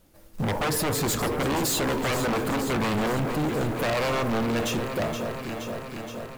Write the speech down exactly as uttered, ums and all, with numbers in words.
Ma questo si scoprirà solo quando le truppe dei Monti entrarono nella città.